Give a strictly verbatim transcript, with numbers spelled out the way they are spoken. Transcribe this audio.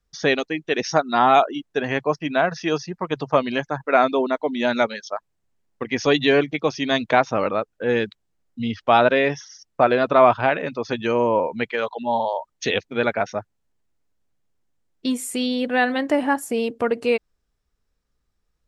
sé, no te interesa nada y tenés que cocinar sí o sí porque tu familia está esperando una comida en la mesa. Porque soy yo el que cocina en casa, ¿verdad? Eh, mis padres salen a trabajar, entonces yo me quedo como chef de la casa. Y sí, realmente es así, porque